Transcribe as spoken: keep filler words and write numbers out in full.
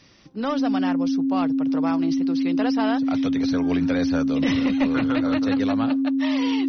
No és demanar-vos suport per trobar una institució interessada. Ah, tot i que si algú li interessa, doncs, aixequi la mà.